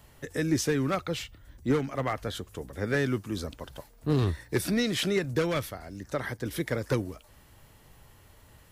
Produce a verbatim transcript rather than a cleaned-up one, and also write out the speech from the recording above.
اللي سيناقش يوم أربعة عشر أكتوبر. هذا لو بلوز امبورطون. اثنين، شنو هي الدوافع اللي طرحت الفكره توا؟